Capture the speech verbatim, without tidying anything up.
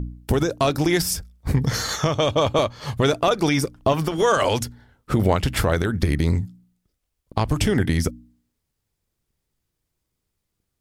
for the ugliest, for the uglies of the world who want to try their dating opportunities